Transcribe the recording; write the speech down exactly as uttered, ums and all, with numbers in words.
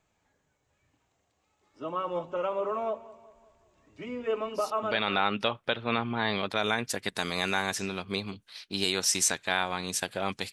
Bueno, andaban dos personas más en otra lancha que también andaban haciendo lo mismo y ellos sí sacaban y sacaban pescado.